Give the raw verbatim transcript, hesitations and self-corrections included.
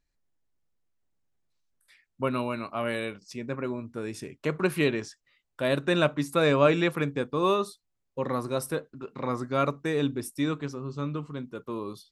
Bueno, bueno, a ver, siguiente pregunta. Dice, ¿qué prefieres? ¿Caerte en la pista de baile frente a todos o rasgaste, rasgarte el vestido que estás usando frente a todos?